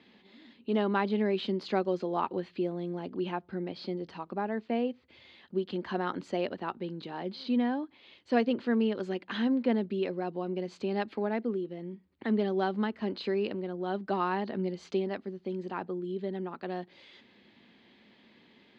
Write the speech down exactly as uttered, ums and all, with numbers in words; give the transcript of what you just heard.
You know, my generation struggles a lot with feeling like we have permission to talk about our faith. We can come out and say it without being judged, you know? So I think for me, it was like, I'm going to be a rebel. I'm going to stand up for what I believe in. I'm going to love my country. I'm going to love God. I'm going to stand up for the things that I believe in. I'm not going to